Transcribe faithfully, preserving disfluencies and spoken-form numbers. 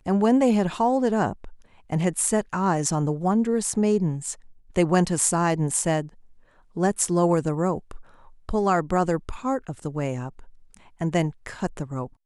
And when they had hauled it up, and had set eyes on the wondrous maidens, they went aside and said, "Let's lower the rope, pull our brother part of the way up, and then cut the rope."